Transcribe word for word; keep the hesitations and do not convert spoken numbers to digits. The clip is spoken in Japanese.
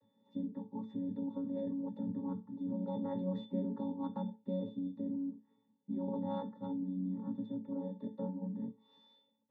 中途補正と反映もちゃんと自分が何をしてるかを分かって弾いてるような感じに私は捉えてたので、